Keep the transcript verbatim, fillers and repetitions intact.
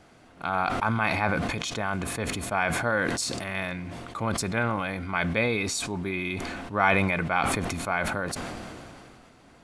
uh, I might have it pitched down to fifty-five hertz, and coincidentally my bass will be riding at about fifty-five hertz.